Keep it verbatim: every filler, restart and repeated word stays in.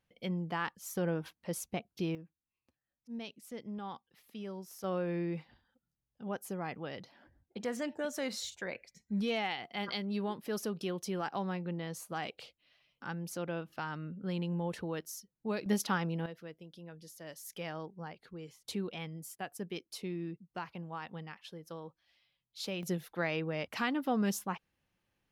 in that sort of perspective makes it not feel so, what's the right word? It doesn't feel so strict. Yeah, and, and you won't feel so guilty like, oh my goodness, like I'm sort of um, leaning more towards work this time, you know, if we're thinking of just a scale like with two ends, that's a bit too black and white when actually it's all shades of grey where kind of almost like